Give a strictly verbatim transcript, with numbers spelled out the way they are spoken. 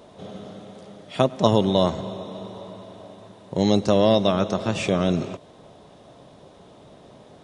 حطه الله، ومن تواضع تخشعا